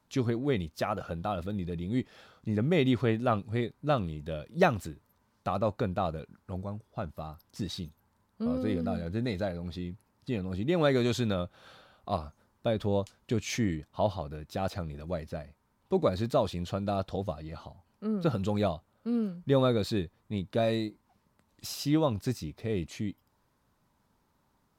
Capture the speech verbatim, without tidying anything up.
就会为你加的很大的分，你的领域，你的魅力会让会让你的样子达到更大的容光焕发、自信啊，这个大家这是内在的东西、技能的东西。另外一个就是呢，啊，拜托就去好好的加强你的外在，不管是造型、穿搭、头发也好，嗯，这很重要。嗯，另外一个是你该希望自己可以去